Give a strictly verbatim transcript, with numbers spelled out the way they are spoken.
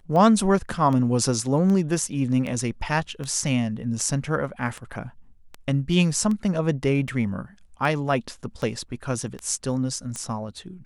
Wandsworth Common was as lonely this evening as a patch of sand in the center of Africa, and being something of a daydreamer, I liked the place because of its stillness and solitude.